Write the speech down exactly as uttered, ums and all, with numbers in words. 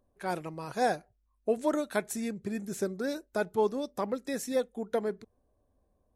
காரணமாக ஒவ்வொரு கட்சியும் பிரிந்து சென்று தற்போது தமிழ் தேசிய கூட்டமைப்பு